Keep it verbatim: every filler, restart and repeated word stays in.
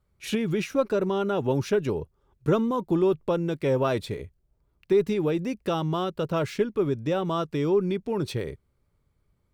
શ્રી વિશ્વકર્માના વંશજો, બ્રહ્મકુલોત્પન્ન કહેવાય છે, તેથી વૈદિક કામમાં તથા શિલ્પવિદ્યામાં તેઓ નિપુણ છે.